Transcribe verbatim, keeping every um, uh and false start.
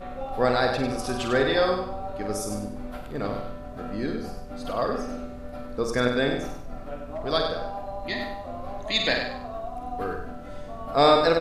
We're on iTunes and Stitcher Radio. Give us some, you know, reviews, stars, those kind of things. We like that. Yeah. Feedback. Word. Um, and